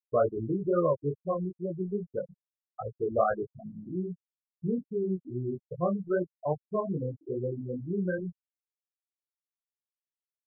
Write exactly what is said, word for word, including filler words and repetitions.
by the leader of the Islamic Revolution, Ayatollah Ali Khamenei, meeting with hundreds of prominent Iranian women